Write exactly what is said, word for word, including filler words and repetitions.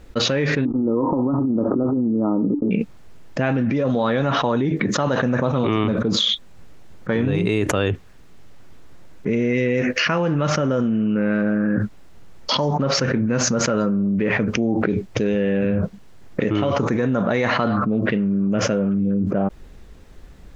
شايف ان رقم واحد انك لازم يعني تعمل بيئة معينة حواليك تساعدك انك مثلا ما امم تتنرفزش، زي فاهمني؟ ايه طيب؟ إيه، تحاول مثلا آه، تحاوط نفسك بناس مثلا بيحبوك، ت- آه، تحاول امم تتجنب اي حد ممكن مثلا انت